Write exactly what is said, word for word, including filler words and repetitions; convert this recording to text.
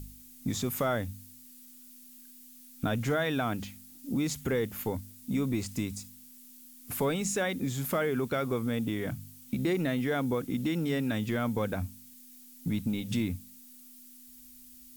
Yusufari. Na dry land we spread for Yobe State. For inside Yusufari local government area, it dey Nigerian but it dey near Nigerian border with Niger.